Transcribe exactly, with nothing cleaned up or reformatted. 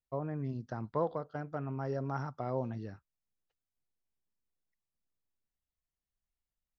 apagones, ni tampoco acá en Panamá hay más apagones ya.